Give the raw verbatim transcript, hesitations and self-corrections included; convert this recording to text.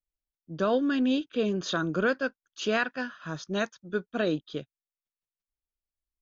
Dominee kin sa'n grutte tsjerke hast net bepreekje.